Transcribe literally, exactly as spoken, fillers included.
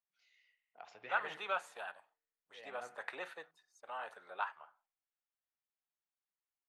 اصل دي لا مش دي بس يعني مش يعني دي بس تكلفه صناعه اللحمه